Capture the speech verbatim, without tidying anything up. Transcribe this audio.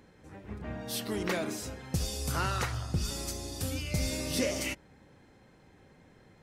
Street medicine. Huh? Yeah.